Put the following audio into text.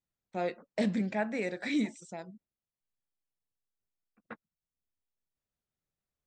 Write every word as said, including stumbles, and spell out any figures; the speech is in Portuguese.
Fa- É brincadeira com isso, sabe?